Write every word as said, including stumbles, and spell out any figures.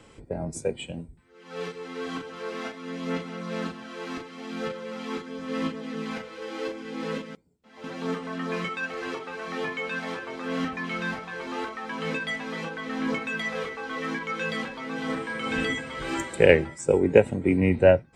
down section. Okay, so we definitely need that